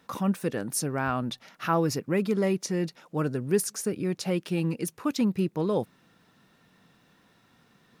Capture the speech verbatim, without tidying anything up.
confidence around how is it regulated, what are the risks that you're taking, is putting people off.